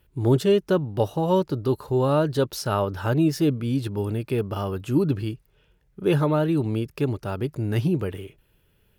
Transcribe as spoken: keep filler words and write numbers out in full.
मुझे तब बहुत दुख हुआ जब सावधानी से बीज बोने के बावजूद भी वे हमारी उम्मीद के मुताबिक नहीं बढ़े।